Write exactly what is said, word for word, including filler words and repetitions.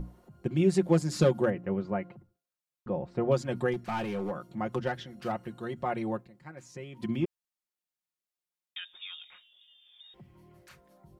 the music wasn't so great. There was like goals. There wasn't a great body of work. Michael Jackson dropped a great body of work and kind of saved music.